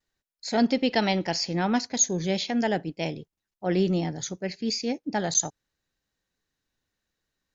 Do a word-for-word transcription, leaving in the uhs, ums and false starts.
Són típicament carcinomes que sorgeixen de l'epiteli o línia de superfície de la zona.